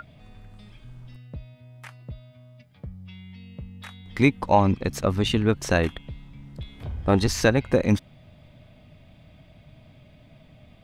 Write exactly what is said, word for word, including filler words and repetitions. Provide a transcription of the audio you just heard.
Click on its official website. Now just select the